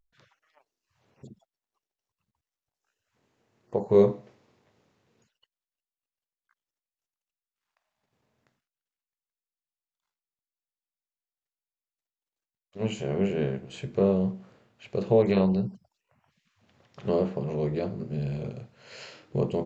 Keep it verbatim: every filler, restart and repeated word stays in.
Pourquoi? Moi, j'avoue, j'ai- je suis pas, je suis pas trop regardé. Ouais, faudra que je regarde, mais euh, bon, attends.